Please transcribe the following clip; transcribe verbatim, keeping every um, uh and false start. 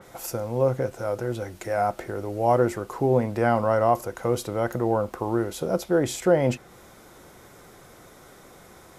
then look at that. There's a gap here. The waters were cooling down right off the coast of Ecuador and Peru. So that's very strange.